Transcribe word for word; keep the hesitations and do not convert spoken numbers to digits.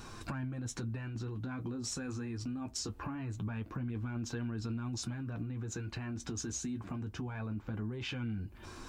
Prime Minister Denzil Douglas says he is not surprised by Premier Vance Emery's announcement that Nevis intends to secede from the two-island federation.